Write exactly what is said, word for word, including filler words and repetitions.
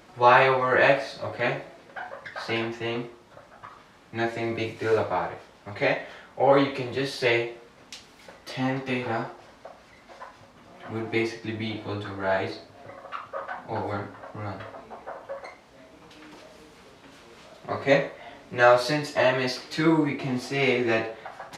Y over X, okay? Same thing. Nothing big deal about it, okay? Or you can just say tan theta would basically be equal to rise over run. Okay? Now since m is two, we can say that